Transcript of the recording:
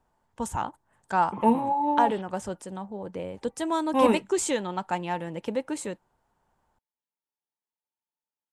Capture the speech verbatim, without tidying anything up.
ぽさがあるのがそっちの方で、どっちもあのケベック州の中にあるんで、ケベック州